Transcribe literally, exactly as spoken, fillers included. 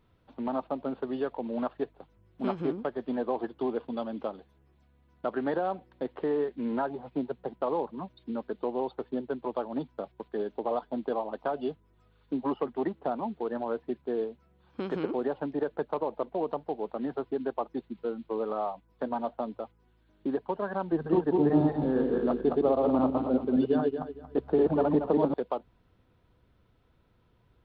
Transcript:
Semana Santa en Sevilla como una fiesta, una uh-huh. fiesta que tiene dos virtudes fundamentales. La primera es que nadie se siente espectador, ¿no? Sino que todos se sienten protagonistas, porque toda la gente va a la calle, incluso el turista, ¿no? Podríamos decir que, uh-huh. que se podría sentir espectador, tampoco, tampoco, también se siente partícipe dentro de la Semana Santa. Y después otra gran virtud que tiene eh, la fiesta de la Semana Santa en Sevilla es que es una fiesta donde se participa